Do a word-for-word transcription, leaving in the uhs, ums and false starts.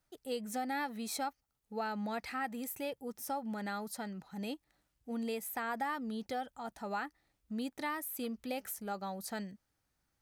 एकजना बिसप वा मठाधीशले उत्सव मनाउँछन् भने उनले सादा मिटर अथवा मित्रा सिम्प्लेक्स लगाउँछन्।